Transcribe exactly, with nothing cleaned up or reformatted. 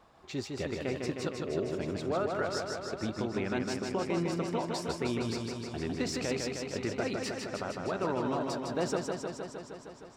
which is dedicated to all things WordPress, the people, the events, the plugins, the blocks, the themes, and in this case, a debate about whether or not there's a